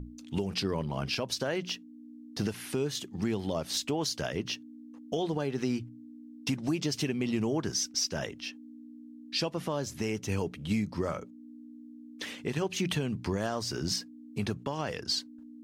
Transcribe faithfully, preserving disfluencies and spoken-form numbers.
launch your online shop stage, to the first real-life store stage, all the way to the did we just hit a million orders stage. Shopify's there to help you grow. It helps you turn browsers into buyers